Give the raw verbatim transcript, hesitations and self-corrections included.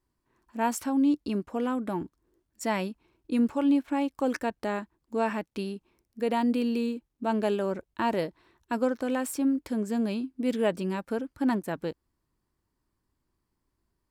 राजथावनि इम्फलआव दं, जाय इम्फलनिफ्राय क'लकाता, गुवाहाटी, गोदान दिल्ली, बांगाल'र आरो आगरतलासिम थोंजोङै बिरग्रा दिङाफोर फोनांजाबो।